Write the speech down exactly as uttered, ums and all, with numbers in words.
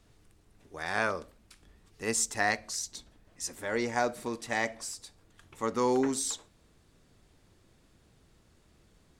Well, this text is a very helpful text for those